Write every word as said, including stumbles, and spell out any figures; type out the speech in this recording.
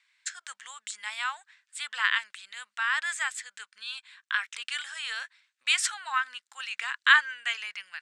सोदोबल' बिनायाव जेब्ला आं बिनो बा रोजा सोदोबनि आर्टिकेल होयो बे समाव आंनि कलिगआ आन्दायलायदोंमोन।